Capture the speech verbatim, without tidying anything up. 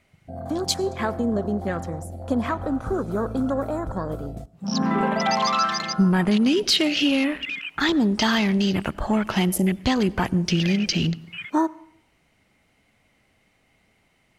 Filtrete Healthy Living Filters can help improve your indoor air quality. Mother Nature here. I'm in dire need of a pore cleanse and a belly button delinting. Well,